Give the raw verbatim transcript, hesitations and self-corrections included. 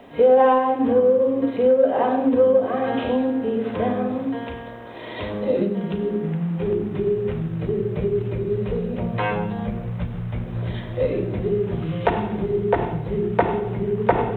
Till I know, till I know I can't be found. Hey, hey, hey, hey.